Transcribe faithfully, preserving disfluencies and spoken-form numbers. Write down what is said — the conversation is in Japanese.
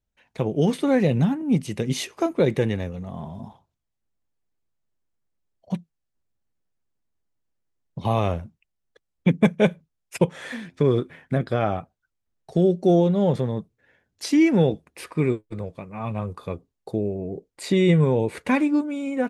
多分オーストラリア何日いた？ いっ 週間くらいいたんじゃないかな。ほはい。そう、そう、なんか、高校の、その、チームを作るのかななんか、こう、チームを二人組だ